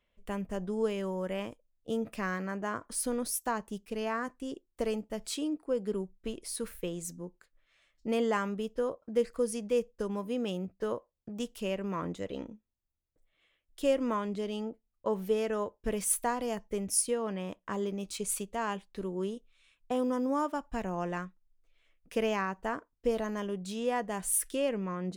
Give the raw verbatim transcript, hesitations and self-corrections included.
settantadue ore in Canada sono stati creati trentacinque gruppi su Facebook nell'ambito del cosiddetto movimento di caremongering. Caremongering, ovvero prestare attenzione alle necessità altrui, è una nuova parola creata per analogia da scaremonger,